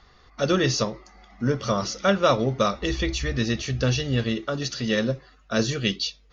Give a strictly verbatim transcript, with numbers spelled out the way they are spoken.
Adolescent, le prince Álvaro part effectuer des études d'ingénierie industrielle à Zurich.